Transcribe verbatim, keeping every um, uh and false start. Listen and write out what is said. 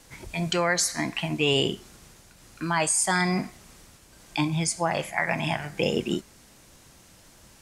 endorsement can be, my son and his wife are going to have a baby.